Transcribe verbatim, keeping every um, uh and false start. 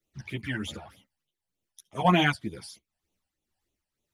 computer stuff. I want to ask you this.